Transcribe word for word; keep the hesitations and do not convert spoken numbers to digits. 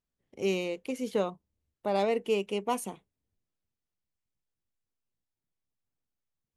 eh, qué sé yo, para ver qué, qué pasa.